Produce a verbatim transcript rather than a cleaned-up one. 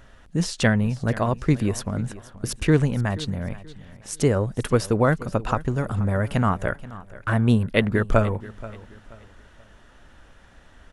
This journey, like all previous ones, was purely imaginary. Still, it was the work of a popular American author. I mean Edgar Poe.